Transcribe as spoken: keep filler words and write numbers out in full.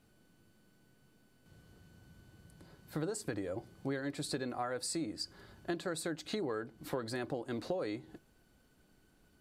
For this video, we are interested in R F Cs. Enter a search keyword, for example, employee,